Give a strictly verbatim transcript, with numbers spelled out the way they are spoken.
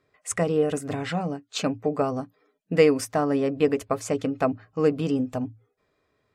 Скорее раздражала, чем пугала. Да и устала я бегать по всяким там лабиринтам.